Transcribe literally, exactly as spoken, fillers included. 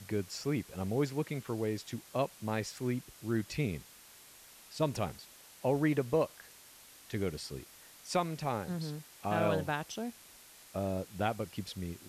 good sleep. And I'm always looking for ways to up my sleep routine. Sometimes I'll read a book to go to sleep. Sometimes mm-hmm. I'll... Oh, The Bachelor? Uh, that book keeps me